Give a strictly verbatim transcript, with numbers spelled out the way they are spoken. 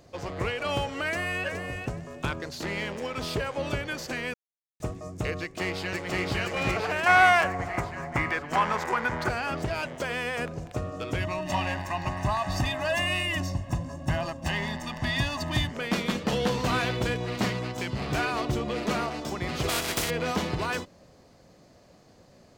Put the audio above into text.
Was a great old man. I can see him with a shovel in his hand. Education, education, education. He did wonders when the times got bad. The little money from the crops he raised barely paid the bills we made. Old life had kicked him down to the ground when he tried to get up. Life